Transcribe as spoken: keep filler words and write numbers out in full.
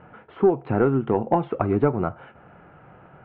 수업 자료들도 어, 수, 아 여자구나.